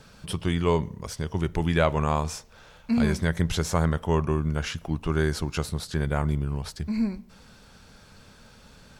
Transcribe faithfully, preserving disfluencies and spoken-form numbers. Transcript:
co to jídlo vlastně jako vypovídá o nás mm. a je s nějakým přesahem jako do naší kultury, současnosti, nedávné minulosti. Mm.